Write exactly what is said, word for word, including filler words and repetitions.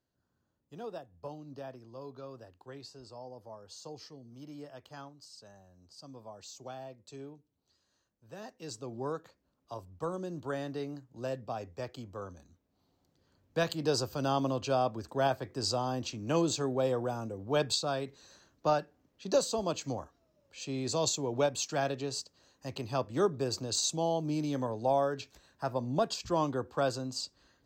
You know that Bone Daddy logo that graces all of our social media accounts and some of our swag too? That is the work of Berman Branding, led by Becky Berman. Becky does a phenomenal job with graphic design. She knows her way around a website, but she does so much more. She's also a web strategist and can help your business, small, medium, or large, have a much stronger presence